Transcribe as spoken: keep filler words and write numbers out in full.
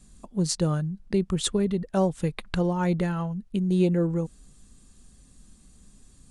was done, they persuaded Elphick to lie down in the inner room.